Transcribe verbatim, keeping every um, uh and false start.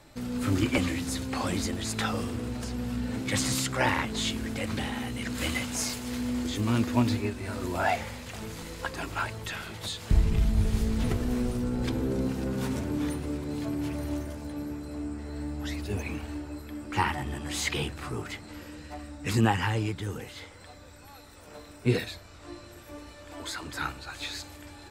From the innards of poisonous toads. Just a scratch, you're a dead man in minutes. Would you mind pointing it the other way? I don't like toads. What are you doing? Planning an escape route. Isn't that how you do it? Yes. Well, sometimes I just